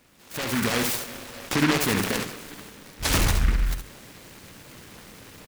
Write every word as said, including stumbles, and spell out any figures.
Fuzzy guys, pretty much anything.